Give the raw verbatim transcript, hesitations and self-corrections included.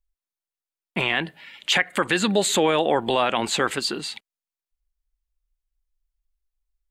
And check for visible soil or blood on surfaces.